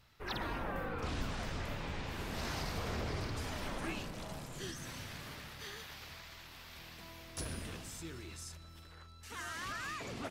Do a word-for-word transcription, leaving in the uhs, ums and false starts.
Serious.